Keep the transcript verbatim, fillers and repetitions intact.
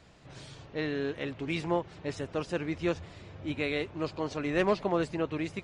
el, el turismo, el sector servicios y que nos consolidemos como destino turístico.